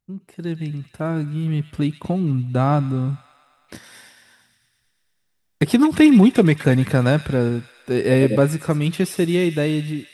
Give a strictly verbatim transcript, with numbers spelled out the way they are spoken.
Incrementar gameplay com dado. É que não tem muita mecânica, né? Pra... É, basicamente seria a ideia de